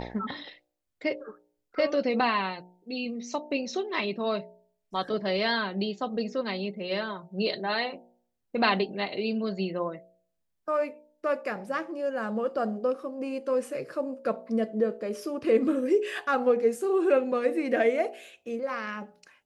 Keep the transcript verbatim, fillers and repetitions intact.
Thế thế tôi thấy bà đi shopping suốt ngày thôi. Mà tôi thấy à, đi shopping suốt ngày như thế à, nghiện đấy. Thế bà định lại đi mua gì rồi? tôi tôi cảm giác như là mỗi tuần tôi không đi tôi sẽ không cập nhật được cái xu thế mới à một cái xu hướng mới gì đấy ấy. Ý là